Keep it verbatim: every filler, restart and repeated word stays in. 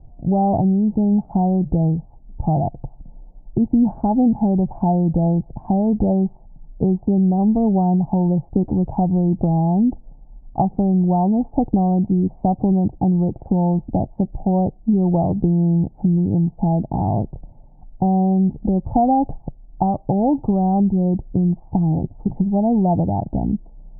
Well, I'm using Higher Dose products. If you haven't heard of Higher Dose, Higher Dose is the number one holistic recovery brand, offering wellness technology, supplements, and rituals that support your well-being from the inside out. And their products are all grounded in science, which is what I love about them.